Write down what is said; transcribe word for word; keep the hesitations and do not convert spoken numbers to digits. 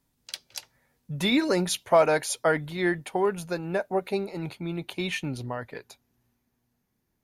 D-Link's products are geared towards the networking and communications market.